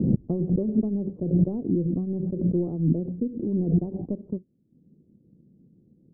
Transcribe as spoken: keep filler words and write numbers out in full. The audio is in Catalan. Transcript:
Els dos van acceptar i es van efectuar amb èxit un atac per sorpresa.